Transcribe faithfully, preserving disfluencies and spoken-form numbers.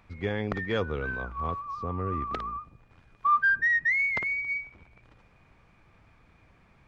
gang together in the hot summer evening.